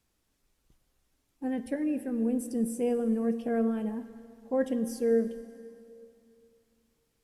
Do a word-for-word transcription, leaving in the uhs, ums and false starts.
An attorney from Winston-Salem, North Carolina, Horton served